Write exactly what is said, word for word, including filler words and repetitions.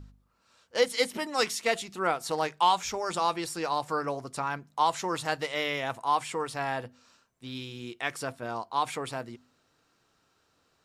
It's it's been like sketchy throughout. So like offshores obviously offer it all the time. Offshores had the A A F. Offshores had the X F L. Offshores had the